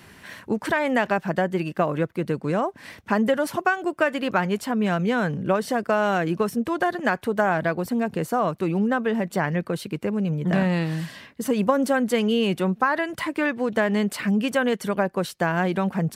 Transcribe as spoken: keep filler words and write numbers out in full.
우크라이나가 받아들이기가 어렵게 되고요. 반대로 서방 국가들이 많이 참여하면 러시아가 이것은 또 다른 나토다라고 생각해서 또 용납을 하지 않을 것이기 때문입니다. 네. 그래서 이번 전쟁이 좀 빠른 타결보다는 장기전에 들어갈 것이다. 이런 관점